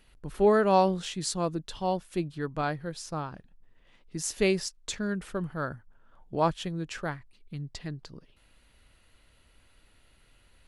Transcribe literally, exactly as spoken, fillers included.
Before it all, she saw the tall figure by her side, his face turned from her, watching the track intently.